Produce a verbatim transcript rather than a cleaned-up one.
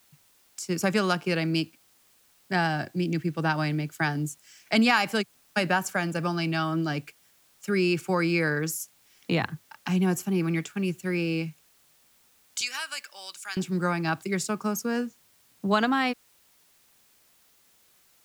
to, so I feel lucky that I make, uh, meet new people that way and make friends. And yeah, I feel like my best friends, I've only known like three, four years. Yeah. I know it's funny when you're twenty-three. Do you have like old friends from growing up that you're still close with? One of my